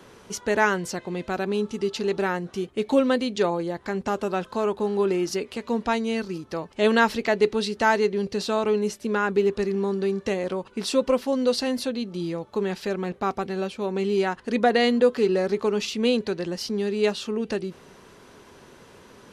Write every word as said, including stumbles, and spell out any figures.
Speranza come i paramenti dei celebranti e Colma di gioia cantata dal coro congolese che accompagna il rito. È un'Africa depositaria di un tesoro inestimabile per il mondo intero, il suo profondo senso di Dio, come afferma il Papa nella sua omelia, ribadendo che il riconoscimento della signoria assoluta di